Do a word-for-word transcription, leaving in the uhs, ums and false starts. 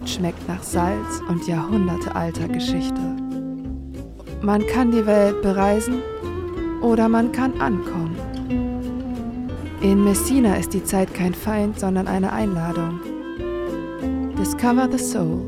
schmeckt nach Salz und jahrhundertealter Geschichte. Man kann die Welt bereisen oder man kann ankommen. In Messina ist die Zeit kein Feind, sondern eine Einladung. Discover the Soul.